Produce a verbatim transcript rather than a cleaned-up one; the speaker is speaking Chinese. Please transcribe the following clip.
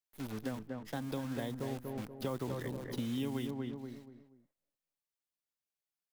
自证山东莱州府胶州人，锦衣卫